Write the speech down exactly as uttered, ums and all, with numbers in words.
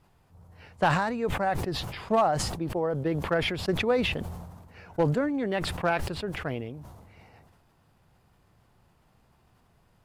So how do you practice trust before a big pressure situation? Well, during your next practice or training,